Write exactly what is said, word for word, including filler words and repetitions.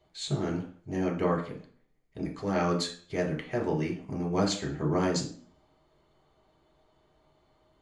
Sun now darkened, and the clouds gathered heavily on the western horizon.